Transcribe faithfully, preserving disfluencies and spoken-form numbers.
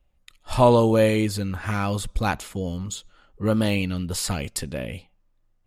Holloways and house platforms remain on the site today.